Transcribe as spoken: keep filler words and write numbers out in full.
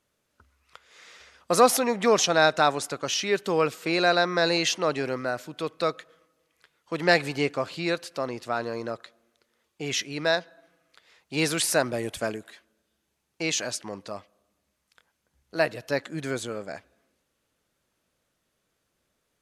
Az asszonyok gyorsan eltávoztak a sírtól, félelemmel és nagy örömmel futottak, hogy megvigyék a hírt tanítványainak. És íme, Jézus szembe jött velük, és ezt mondta: legyetek üdvözölve!